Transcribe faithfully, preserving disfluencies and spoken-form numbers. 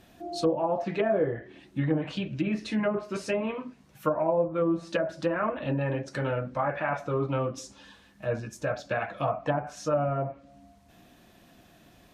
So all together, you're going to keep these two notes the same for all of those steps down, and then it's going to bypass those notes as it steps back up. That's uh,